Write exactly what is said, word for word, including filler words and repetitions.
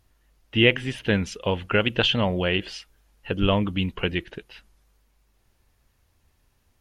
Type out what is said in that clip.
The existence of gravitational waves had long been predicted.